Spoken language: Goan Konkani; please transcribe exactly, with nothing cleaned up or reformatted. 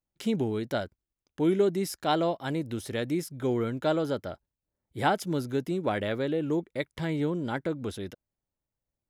खीं भोंवयतात. पयलो दीस कालो आनी दुसऱ्या दीस गवळण कालो जाता. ह्याच मजगतीं वाड्यावेले लोक एकठांय येवन नाटक बसयतात.